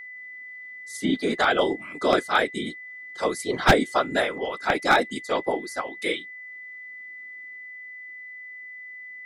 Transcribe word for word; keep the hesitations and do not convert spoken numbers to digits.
司機大佬唔該快啲，頭先喺粉嶺和泰街跌咗部手機。